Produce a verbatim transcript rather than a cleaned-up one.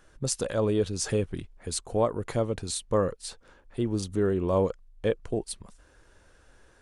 Mister Elliot is happy, has quite recovered his spirits. He was very low at Portsmouth.